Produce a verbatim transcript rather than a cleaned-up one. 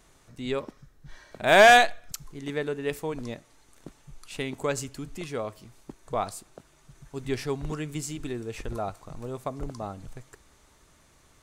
Dio. Eh, il livello delle fogne c'è in quasi tutti i giochi. Quasi. Oddio, c'è un muro invisibile dove c'è l'acqua. Volevo farmi un bagno, peccato.